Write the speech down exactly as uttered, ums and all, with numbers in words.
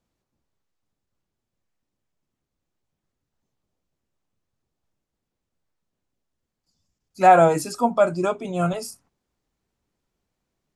Claro, a veces compartir opiniones